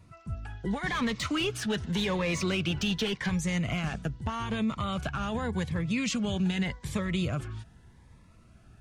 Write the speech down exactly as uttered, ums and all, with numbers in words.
Word on the tweets with V O A's Lady D J comes in at the bottom of the hour with her usual minute thirty of